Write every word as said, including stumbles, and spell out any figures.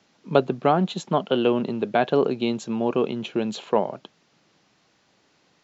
But the branch is not alone in the battle against motor insurance fraud.